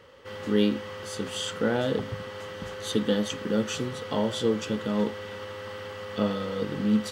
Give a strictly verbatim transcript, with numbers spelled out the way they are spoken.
rate, subscribe. Signature Productions. Also check out uh, the Meets